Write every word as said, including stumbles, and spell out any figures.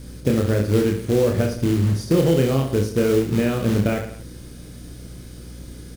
Democrats voted for Hesty, still holding office, though now in the back